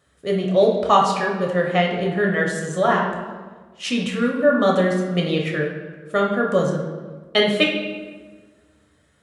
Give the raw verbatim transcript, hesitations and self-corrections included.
In the old posture with her head in her nurse's lap, she drew her mother's miniature from her bosom and fixed